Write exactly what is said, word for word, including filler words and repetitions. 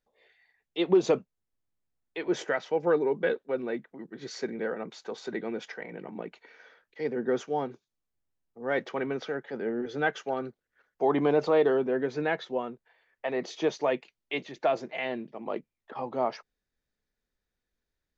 it was a, it was stressful for a little bit when like we were just sitting there and I'm still sitting on this train and I'm like, okay, there goes one. All right, twenty minutes later, okay, there's the next one. forty minutes later, there goes the next one. And it's just like, it just doesn't end. I'm like, oh gosh.